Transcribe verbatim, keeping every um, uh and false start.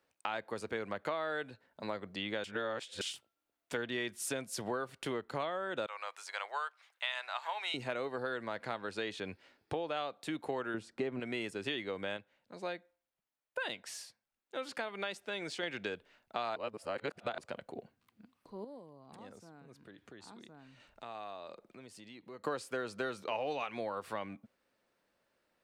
I, of course, I pay with my card. I'm like, do you guys just thirty-eight cents worth to a card? I don't know if this is going to work. And a homie had overheard my conversation, pulled out two quarters, gave them to me, and says, here you go, man. I was like, thanks. It was just kind of a nice thing the stranger did. Uh, that was kind of cool. Cool. Awesome. Yeah, that's, that's pretty pretty awesome. Sweet. Uh, let me see. Do you, of course, there's there's a whole lot more from